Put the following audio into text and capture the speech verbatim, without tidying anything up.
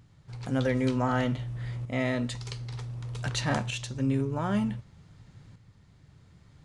another new line and attach to the new line.